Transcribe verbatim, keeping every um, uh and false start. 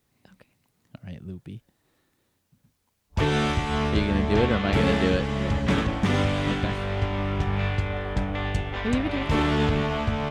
Okay. All right, Loopy. Are you going to do it or am I going to do it? Okay. Are you going to do it?